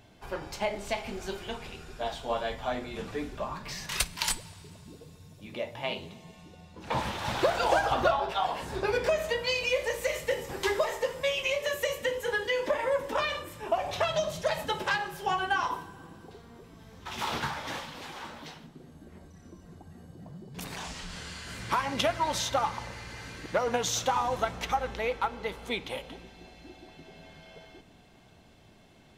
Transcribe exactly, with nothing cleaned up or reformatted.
From ten seconds of looking. That's why they pay me the big bucks. You get paid. Oh, no, no. Request immediate assistance! Request immediate assistance and a new pair of pants! I cannot stress the pants one enough! I'm General Stahl, known as Stahl the currently undefeated.